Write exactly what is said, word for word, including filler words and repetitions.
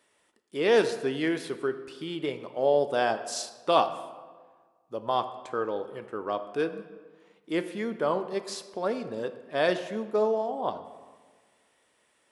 Is the use of repeating all that stuff? The Mock Turtle interrupted, if you don't explain it as you go on.